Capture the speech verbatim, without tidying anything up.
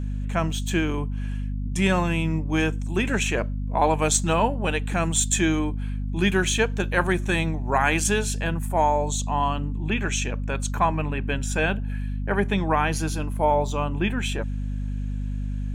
comes to dealing with leadership. All of us know when it comes to leadership that everything rises and falls on leadership. That's commonly been said. Everything rises and falls on leadership.